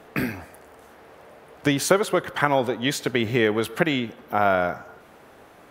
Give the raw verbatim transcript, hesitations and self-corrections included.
the service worker panel that used to be here was pretty uh,